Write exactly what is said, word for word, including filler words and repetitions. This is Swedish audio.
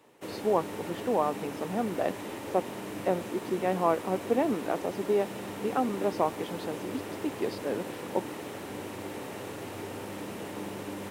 svårt att förstå allting som händer. Så att ens ikigai har, har förändrats. Alltså det, det är andra saker som känns viktigt just nu. Och